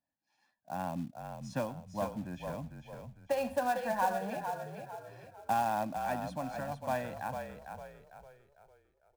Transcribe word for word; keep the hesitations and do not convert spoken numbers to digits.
Um, um, so, welcome to the show. To the show. Thanks so much for having me. Um, I just want to start off by asking,